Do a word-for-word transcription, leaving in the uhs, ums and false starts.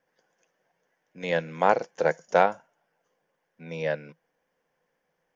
Ni en mar tractar, ni en